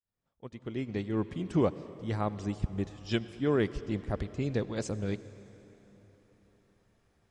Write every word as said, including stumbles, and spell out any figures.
Und die Kollegen der European Tour, die haben sich mit Jim Furyk, dem Kapitän der U S-Amerikaner,